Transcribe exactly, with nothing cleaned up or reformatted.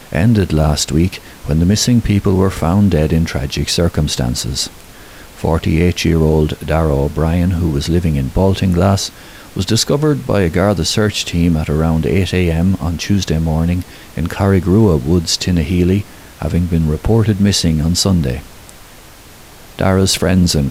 ended last week when the missing people were found dead in tragic circumstances. forty-eight-year-old Dara O'Brien, who was living in Baltinglass, was discovered by a Garda search team at around eight a m on Tuesday morning in Carrigrua Woods, Tinnahealy, having been reported missing on Sunday. Dara's friends and